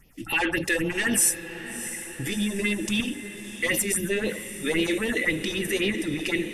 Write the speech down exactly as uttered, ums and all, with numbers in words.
are the terminals V union T. S is the variable and T is the nth. We can